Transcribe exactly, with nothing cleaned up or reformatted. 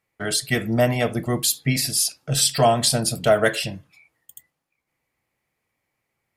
give many of the group's pieces a strong sense of direction.